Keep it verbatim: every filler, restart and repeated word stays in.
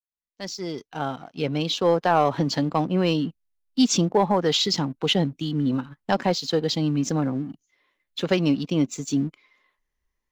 但是呃也没说到很成功，因为疫情过后的市场不是很低迷嘛，要开始做一个生意没这么容易，除非你有一定的资金。